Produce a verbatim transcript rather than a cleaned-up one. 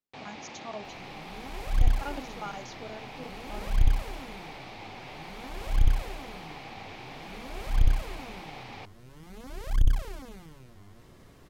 once told him that butterflies were a good holiday.